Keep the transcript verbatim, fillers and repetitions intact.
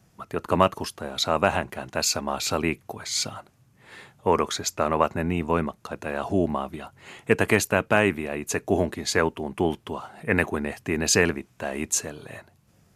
jotka matkustaja saa vähänkään tässä maassa liikkuessaan. Oudoksestaan ovat ne niin voimakkaita ja huumaavia, että kestää päiviä itse kuhunkin seutuun tultua, ennen kuin ehtii ne selvittää itselleen.